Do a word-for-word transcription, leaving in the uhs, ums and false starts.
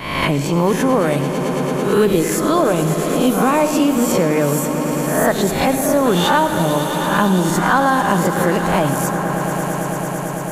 painting or drawing. We'll be exploring a variety of materials, such as pencil and charcoal, and watercolor and acrylic paint.